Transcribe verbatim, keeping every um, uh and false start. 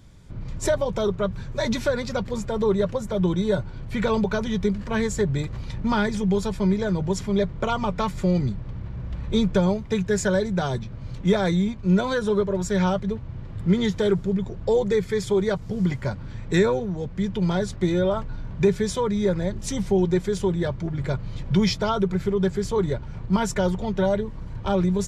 Se é voltado para... Não é diferente da aposentadoria. A aposentadoria fica lá um bocado de tempo para receber. Mas o Bolsa Família não. O Bolsa Família é para matar fome. Então tem que ter celeridade. E aí, não resolveu para você rápido, Ministério Público ou Defensoria Pública. Eu opto mais pela Defensoria, né? Se for Defensoria Pública do Estado, eu prefiro Defensoria. Mas caso contrário, ali você